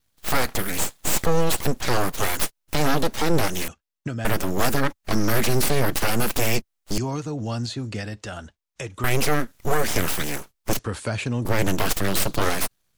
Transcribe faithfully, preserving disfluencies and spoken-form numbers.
Factories, schools, and power plants, they all depend on you. No matter the weather, emergency, or time of day, you're the ones who get it done. At Grainger, we're here for you with professional-grade industrial supplies.